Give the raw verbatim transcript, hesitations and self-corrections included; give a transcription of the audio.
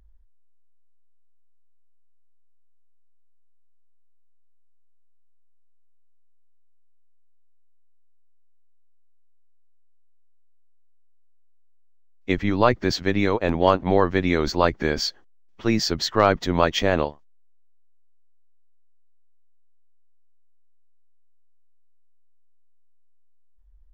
If you like this video and want more videos like this, please subscribe to my channel.